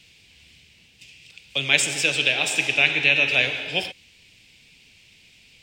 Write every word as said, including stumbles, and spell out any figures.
Und meistens ist ja so der erste Gedanke, der da gleich hochkommt.